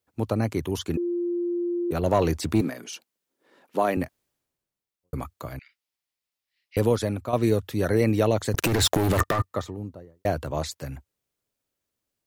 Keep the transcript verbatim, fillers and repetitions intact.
mutta näki tuskin ja vallitsi pimeys. Vain voimakkain. Hevosen kaviot ja reen jalakset kirskuivat takkaslunta ja jäätä vasten.